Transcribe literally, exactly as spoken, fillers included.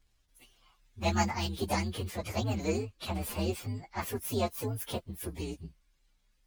Wenn man einen Gedanken verdrängen will, kann es helfen, Assoziationsketten zu bilden.